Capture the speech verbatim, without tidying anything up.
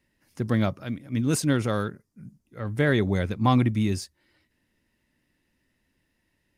to bring up. I mean, I mean, listeners are are very aware that MongoDB is